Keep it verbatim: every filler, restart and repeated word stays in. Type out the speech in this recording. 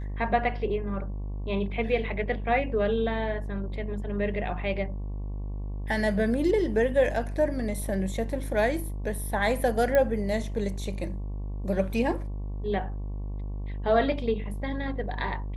حابه تاكلي ايه النهارده؟ يعني بتحبي الحاجات الفرايد ولا سندوتشات مثلا برجر او حاجه؟ انا بميل للبرجر اكتر من السندوتشات الفرايز، بس عايزه اجرب الناشفيل تشيكن. جربتيها؟ لا. هقولك ليه، حاسه انها هتبقى